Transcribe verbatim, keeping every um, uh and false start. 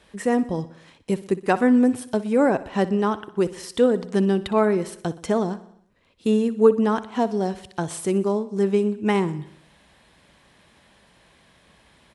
Example, if the governments of Europe had not withstood the notorious Attila, he would not have left a single living man.